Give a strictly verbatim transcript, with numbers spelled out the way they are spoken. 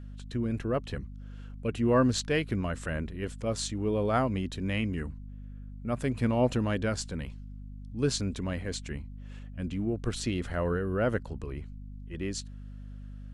to interrupt him. "But you are mistaken, my friend, if thus you will allow me to name you. Nothing can alter my destiny. Listen to my history, and you will perceive how irrevocably it is